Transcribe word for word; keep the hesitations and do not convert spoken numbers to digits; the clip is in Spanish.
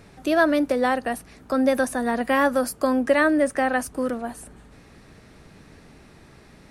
relativamente largas, con dedos alargados, con grandes garras curvas.